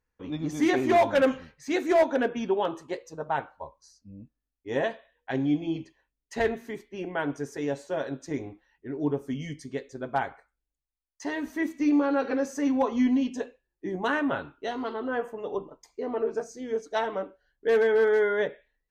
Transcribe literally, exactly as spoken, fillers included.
You see if you're gonna see if you're gonna be the one to get to the bag box, mm. yeah, and you need ten, fifteen man to say a certain thing in order for you to get to the bag. ten, fifteen man are gonna say what you need to. Ooh, my man, yeah man, I know him from the old man. Yeah man, he was a serious guy, man. Wait, wait, wait, wait, wait.